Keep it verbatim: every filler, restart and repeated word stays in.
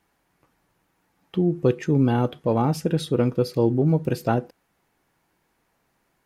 Tų pačių metų pavasarį surengtas albumo pristatymo koncertas.